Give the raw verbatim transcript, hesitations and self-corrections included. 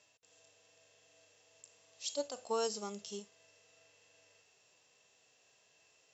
что такое звонки